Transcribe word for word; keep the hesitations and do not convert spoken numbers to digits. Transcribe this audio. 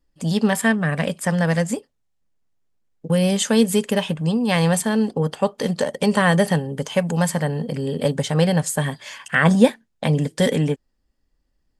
تجيب مثلا معلقه سمنه بلدي وشويه زيت كده حلوين، يعني مثلا، وتحط انت انت عاده بتحبه مثلا ال- البشاميل نفسها عاليه، يعني اللي بت... اللي